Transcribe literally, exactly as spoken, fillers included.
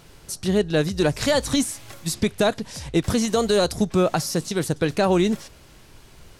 Inspirée de la vie de la créatrice du spectacle et présidente de la troupe associative, elle s'appelle Caroline.